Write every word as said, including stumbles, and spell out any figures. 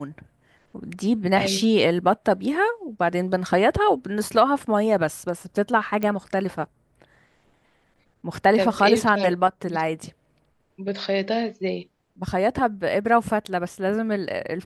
دي ايوه. بنحشي البطة بيها، وبعدين بنخيطها وبنسلقها في مية، بس بس بتطلع حاجة مختلفة، مختلفة طب ايه خالص عن بتخ... البط العادي. بتخيطها ازاي؟ بخيطها بإبرة وفتلة، بس لازم ال-